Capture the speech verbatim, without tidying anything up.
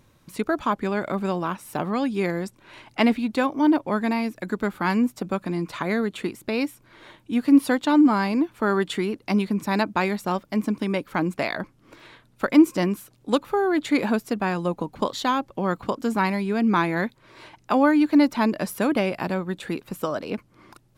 super popular over the last several years. And if you don't want to organize a group of friends to book an entire retreat space, you can search online for a retreat and you can sign up by yourself and simply make friends there. For instance, look for a retreat hosted by a local quilt shop or a quilt designer you admire, or you can attend a sew day at a retreat facility.